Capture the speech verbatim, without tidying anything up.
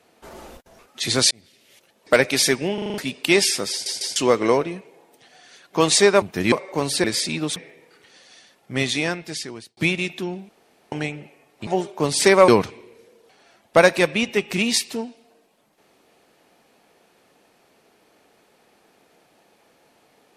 Diz assim: para que segundo riquezas sua glória, conceda interior concedidos mediante seu Espírito, homem e conceba para que habite Cristo